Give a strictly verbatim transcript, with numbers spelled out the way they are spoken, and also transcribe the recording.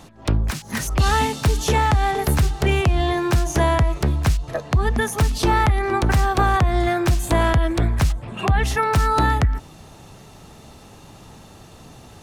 Насквозь печаль отступили назад, как будто случайно провален экзамен. Больше